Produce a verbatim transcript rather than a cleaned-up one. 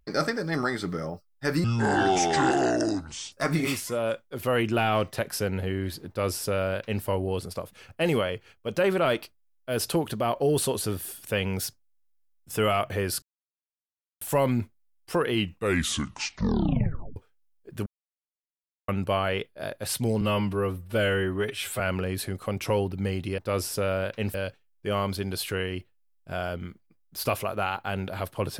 I think that name rings a bell. Have you? Jones. Have you? He's uh, a very loud Texan who does uh, InfoWars and stuff. Anyway, but David Icke has talked about all sorts of things throughout his, from pretty basic stuff, the run by a small number of very rich families who control the media, does uh, in the arms industry, um, stuff like that, and have politics